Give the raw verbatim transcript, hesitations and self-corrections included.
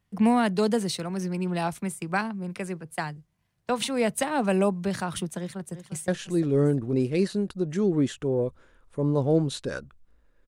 כמו הדוד הזה שלא מזמינים לאף מסיבה, מין כזה בצד. טוב שהוא יצא, אבל לא בכך שהוא צריך לצאת. Ashley learned when he hastened to the jewelry store from the homestead.